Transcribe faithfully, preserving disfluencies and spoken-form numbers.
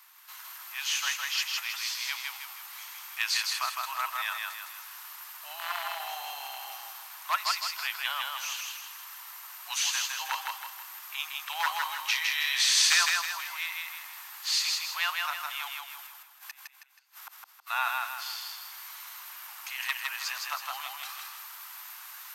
Isso é expressivo, esse faturamento. O... Nós empregamos o setor em torno de cento e cinquenta mil nas, o que representa muito.